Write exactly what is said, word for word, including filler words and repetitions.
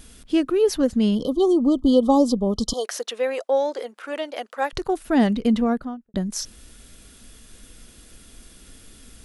He agrees with me. It really would be advisable to take such a very old and prudent and practical friend into our confidence.